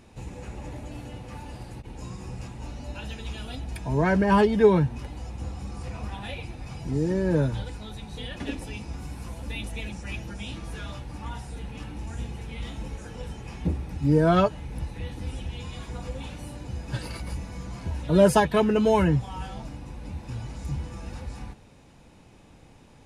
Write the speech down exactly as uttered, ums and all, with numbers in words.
All right, man. How you doing? All right. Yeah. Another closing shift. Actually, Thanksgiving break for me, so possibly in the mornings again. Yep. Busy in a couple weeks. Unless I come in the morning.